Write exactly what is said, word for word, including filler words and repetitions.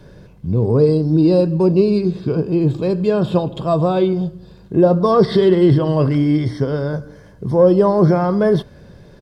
Noémie est boniche et fait bien son travail, là-bas chez les gens riches, voyons jamais